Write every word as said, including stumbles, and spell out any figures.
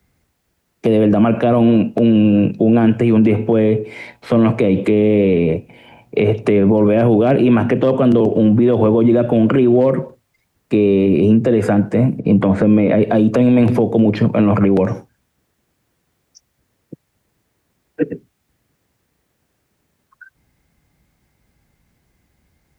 que de verdad marcaron un, un antes y un después, son los que hay que este, volver a jugar. Y más que todo cuando un videojuego llega con un reward que es interesante, entonces me, ahí, ahí también me enfoco mucho en los rewards.